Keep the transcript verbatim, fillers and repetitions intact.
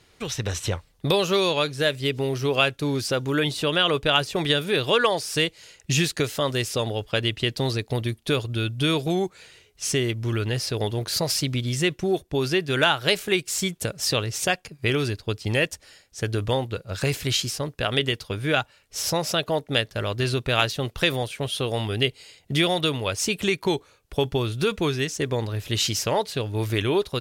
Bonjour Sébastien. Bonjour Xavier, bonjour à tous. À Boulogne-sur-Mer, l'opération Bien Vu est relancée jusque fin décembre auprès des piétons et conducteurs de deux roues. Ces Boulonnais seront donc sensibilisés pour poser de la réflexite sur les sacs, vélos et trottinettes. Cette bande réfléchissante permet d'être vue à cent cinquante mètres. Alors des opérations de prévention seront menées durant deux mois. Cycleco propose de poser ces bandes réfléchissantes sur vos vélos,